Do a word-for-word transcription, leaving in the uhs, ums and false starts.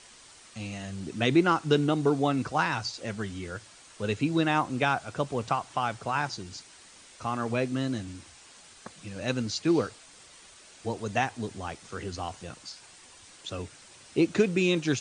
and maybe not the number one class every year, but if he went out and got a couple of top five classes, Connor Wegman and, you know, Evan Stewart, what would that look like for his offense? So it could be interesting.